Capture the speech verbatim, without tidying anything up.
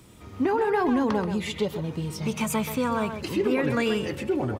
No, no, no, no, no. You should definitely be his name. Because I feel like, weirdly... If you don't want to